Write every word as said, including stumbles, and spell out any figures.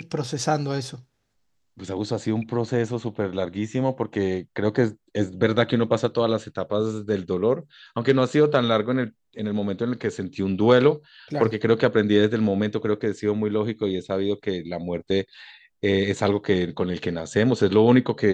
procesando eso. Pues Augusto, ha sido un proceso súper larguísimo porque creo que es, es verdad que uno pasa todas las etapas del dolor, aunque no ha sido tan largo en el, en el momento en el que sentí un duelo, Claro, porque creo que aprendí desde el momento, creo que he sido muy lógico y he sabido que la muerte eh, es algo que, con el que nacemos, es lo único que